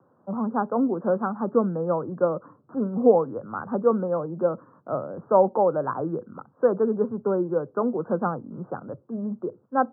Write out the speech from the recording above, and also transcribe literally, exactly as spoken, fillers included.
情况下，中古车商他就没有一个进货源嘛，他就没有一个呃收购的来源嘛，所以这个就是对一个中古车商影响的第一点。那